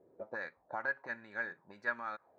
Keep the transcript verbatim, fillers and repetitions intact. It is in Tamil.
இந்த கடற்கன்னிகள் நிஜமாக